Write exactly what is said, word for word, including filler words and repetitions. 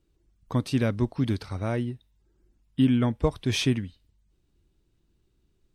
Quand il a beaucoup de travail, il l'emporte chez lui.